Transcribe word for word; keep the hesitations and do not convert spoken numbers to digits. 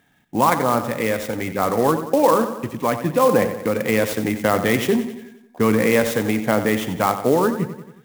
log on to A S M E dot org, or if you'd like to donate, go to A S M E Foundation, go to A S M E foundation dot org,